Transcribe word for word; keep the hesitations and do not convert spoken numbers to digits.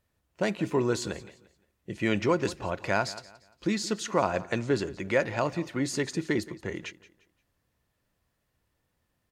Thank you for listening. If you enjoyed this podcast, please subscribe and visit the Get Healthy three sixty Facebook page.